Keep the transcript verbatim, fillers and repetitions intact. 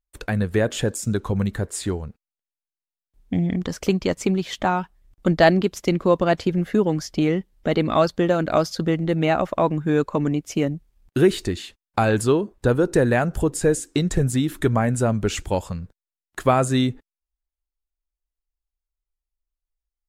eine wertschätzende Kommunikation. Das klingt ja ziemlich starr. Und dann gibt's den kooperativen Führungsstil, bei dem Ausbilder und Auszubildende mehr auf Augenhöhe kommunizieren. Richtig. Also, da wird der Lernprozess intensiv gemeinsam besprochen. Quasi